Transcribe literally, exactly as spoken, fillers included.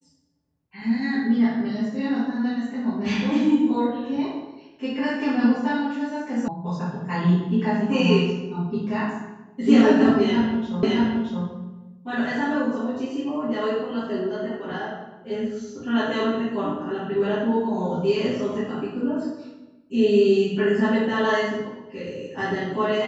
Ah, mira, me la estoy anotando en este momento porque, ¿qué crees? Que me gustan mucho esas que son posapocalípticas y como Sí. distópicas, Sí, y a mí esas me también. gustan mucho, me gustan mucho. Bueno, esa me gustó muchísimo, ya voy por la segunda temporada, es relativamente corta, la primera tuvo como diez, once capítulos y precisamente habla de eso, como que allá en Corea